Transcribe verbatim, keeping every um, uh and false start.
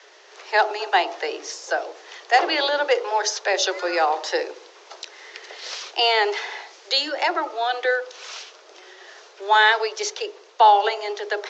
help me make these. So that'll be a little bit more special for y'all too. And do you ever wonder why we just keep falling into the